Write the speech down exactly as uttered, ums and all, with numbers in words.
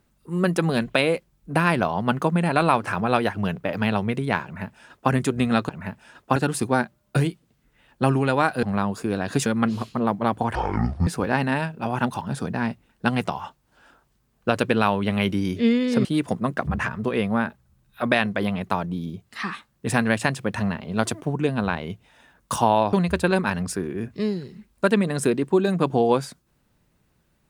มันจะเหมือนเป๊ะได้เหรอมันก็ไม่ได้แล้วเราถามว่าเราอยากเหมือนเป๊ะไหมเราไม่ได้อยากนะฮะพอถึงจุดนึงเราก็นะฮะพอจะรู้สึกว่าเอ้ยเรารู้แล้วว่าเออของเราคืออะไรคือมันมันเราเราพอทำให้สวยได้นะเราพอทำของให้สวยได้แล้วไงต่อเราจะเป็นเรายังไงดีซึ่งที่ผมต้องกลับมาถามตัวเองว่าแบรนด์ไปยังไงต่อดีค่ะDesign Direction จะไปทางไหนเราจะพูดเรื่องอะไรคอช่วงนี้ก็จะเริ่มอ่านหนังสือก็จะมีหนังสือที่พูดเรื่อง purpose